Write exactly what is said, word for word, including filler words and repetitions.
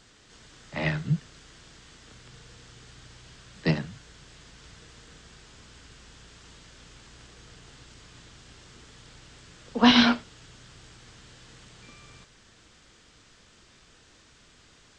And then well,